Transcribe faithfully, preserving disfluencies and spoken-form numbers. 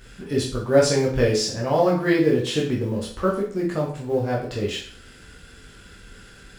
is progressing apace, and all agree that it should be the most perfectly comfortable habitation.